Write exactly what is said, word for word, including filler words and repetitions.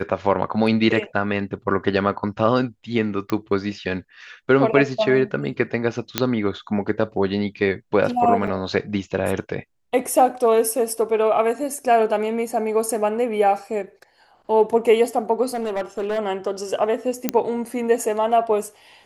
cierta forma, como Sí, indirectamente, por lo que ella me ha contado, entiendo tu posición, pero me parece chévere también correctamente. que tengas a tus amigos como que te apoyen y que puedas por lo menos, no Claro. sé, distraerte. Exacto, es esto, pero a veces, claro, también mis amigos se van de viaje o porque ellos tampoco son de Barcelona, entonces a veces tipo un fin de semana pues